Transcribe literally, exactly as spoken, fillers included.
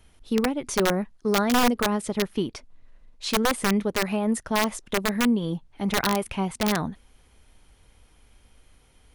He read it to her, lying in the grass at her feet. She listened with her hands clasped over her knee and her eyes cast down.